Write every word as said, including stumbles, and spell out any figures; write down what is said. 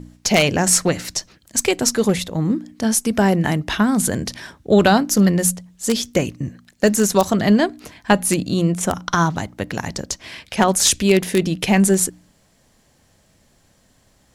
Taylor Swift. Es geht das Gerücht um, dass die beiden ein Paar sind oder zumindest sich daten. Letztes Wochenende hat sie ihn zur Arbeit begleitet. Kelce spielt für die Kansas